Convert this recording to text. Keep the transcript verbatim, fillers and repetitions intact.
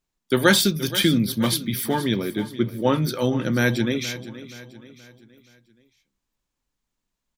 The rest of the tunes must be formulated with one's own imagination.